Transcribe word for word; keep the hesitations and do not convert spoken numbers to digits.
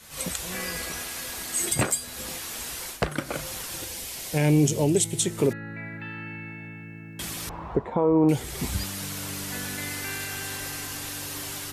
And on this particular, the cone